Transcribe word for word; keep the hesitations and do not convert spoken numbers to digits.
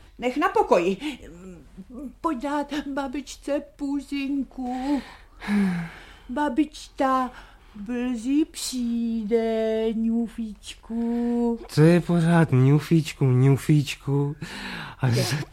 Nech na pokoji. Pojď dát babičce puzinku. Babičta brzy přijde, ňufíčku. Co je pořád ňufíčku, ňufíčku? A